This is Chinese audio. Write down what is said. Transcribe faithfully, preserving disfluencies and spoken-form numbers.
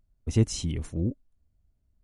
有些起伏。